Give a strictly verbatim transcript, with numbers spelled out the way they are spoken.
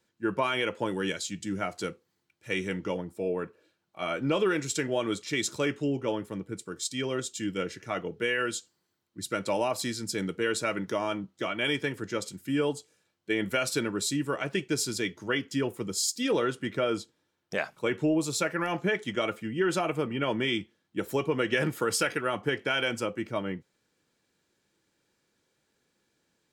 you're buying at a point where, yes, you do have to pay him going forward. Uh, another interesting one was Chase Claypool going from the Pittsburgh Steelers to the Chicago Bears. We spent all offseason saying the Bears haven't gone gotten anything for Justin Fields. They invest in a receiver. I think this is a great deal for the Steelers because yeah. Claypool was a second round pick. You got a few years out of him. You know me, you flip him again for a second round pick. That ends up becoming